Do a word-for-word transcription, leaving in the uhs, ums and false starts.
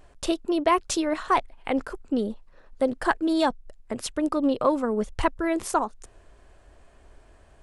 Take me back to your hut and cook me, then cut me up and sprinkle me over with pepper and salt.